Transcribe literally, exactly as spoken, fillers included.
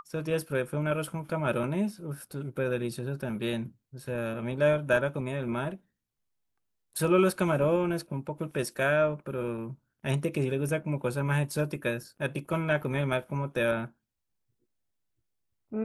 Estos días probé fue un arroz con camarones, uf, súper delicioso también. O sea, a mí la verdad la comida del mar, solo los camarones, con un poco el pescado, pero hay gente que sí le gusta como cosas más exóticas. A ti con la comida del mar, ¿cómo te va?